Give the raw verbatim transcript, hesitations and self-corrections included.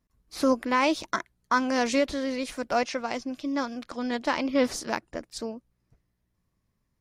Zugleich engagierte sie sich für deutsche Waisenkinder und gründete ein Hilfswerk dazu.